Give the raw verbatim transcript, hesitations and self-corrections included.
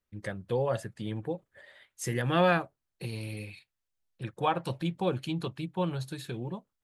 me encantó hace tiempo. Se llamaba eh, El Cuarto Tipo, El Quinto Tipo, no estoy seguro.